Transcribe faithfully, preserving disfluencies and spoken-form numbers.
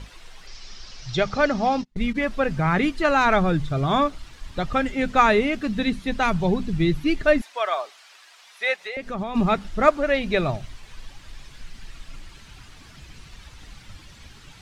जखन हम फ्रीवे पर गाड़ी चला रहल छलहुँ तखन एकाएक दृश्यता बहुत बेसी खसि पड़ल। से देख हम हतप्रभ रहि गेलहुँ।